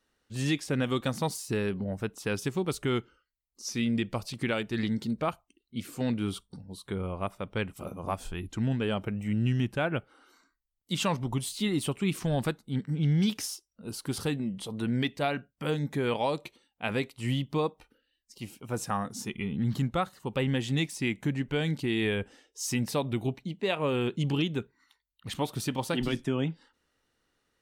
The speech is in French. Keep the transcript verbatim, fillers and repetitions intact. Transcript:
Je disais que ça n'avait aucun sens, c'est bon en fait c'est assez faux parce que c'est une des particularités de Linkin Park. Ils font de ce, ce que Raph appelle, enfin Raph et tout le monde d'ailleurs appelle du nu metal. Ils changent beaucoup de style et surtout ils font en fait ils, ils mixent ce que serait une sorte de metal punk rock avec du hip hop. Ce qui, enfin c'est un, c'est Linkin Park. Faut pas imaginer que c'est que du punk et euh, c'est une sorte de groupe hyper euh, hybride. Je pense que c'est pour ça. Hybrid Theory.